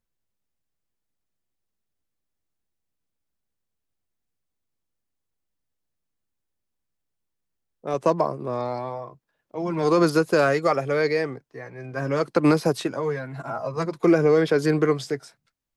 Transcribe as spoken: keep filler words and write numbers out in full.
اه طبعا. آه، اول موضوع بالذات هيجوا على الاهلاويه جامد، يعني الاهلاويه اكتر ناس هتشيل قوي، يعني اعتقد كل الاهلاويه مش عايزين بيراميدز تكسب.